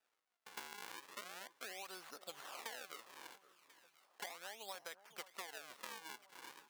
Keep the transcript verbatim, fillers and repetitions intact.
orders of soda, going all the way back to the thirties.